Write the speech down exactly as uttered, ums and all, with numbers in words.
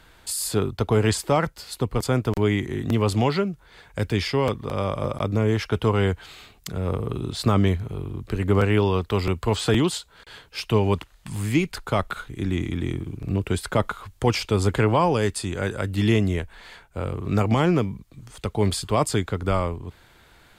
такой рестарт стопроцентовый невозможен. Это еще одна вещь, которая с нами переговорил тоже профсоюз, что вот вид как, или, или, ну, то есть как почта закрывала эти отделения, нормально в такой ситуации, когда